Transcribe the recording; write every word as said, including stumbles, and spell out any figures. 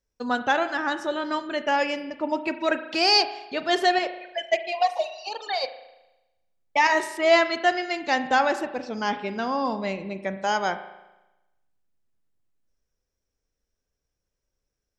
Lo mataron a Han Solo, no, hombre, estaba bien, como que ¿por qué? Yo pensé, yo pensé que iba a seguirle. Ya sé, a mí también me encantaba ese personaje, no, me, me encantaba.